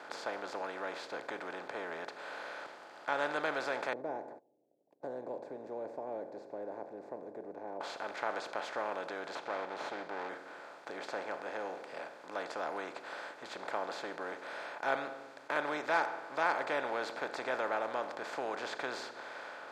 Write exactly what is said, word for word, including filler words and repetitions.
same as the one he raced at Goodwood in period. And then the members then came back and then got to enjoy a firework display that happened in front of the Goodwood house, and Travis Pastrana do a display on the Subaru that he was taking up the hill yeah. later that week, his Gymkhana Subaru. Um, and we that that again was put together about a month before, just because